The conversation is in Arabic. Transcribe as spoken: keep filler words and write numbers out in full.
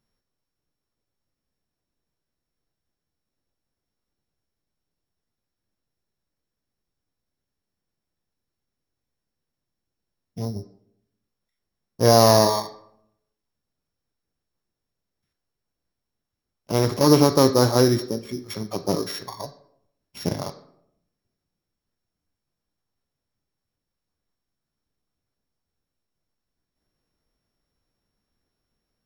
مم. يا أنا كنت عايز أشجع بتاع هايلي ستانفيلد عشان بحبها أوي الصراحة. بس يعني